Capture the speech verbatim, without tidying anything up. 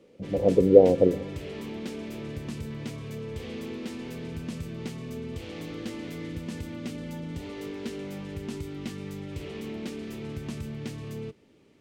มาทำเป็นยากันเลย